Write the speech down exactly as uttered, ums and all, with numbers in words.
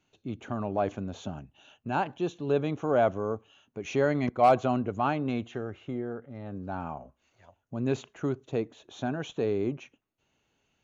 eternal life in the Son. Not just living forever, but sharing in God's own divine nature here and now. Yeah. When this truth takes center stage,